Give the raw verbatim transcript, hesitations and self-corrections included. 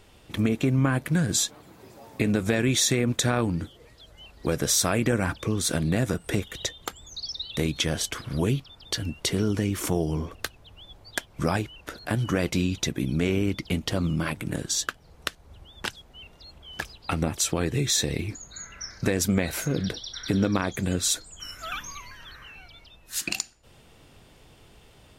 making Magners in the very same town where the cider apples are never picked. They just wait until they fall, ripe and ready to be made into Magners. And that's why they say there's method in the Magners.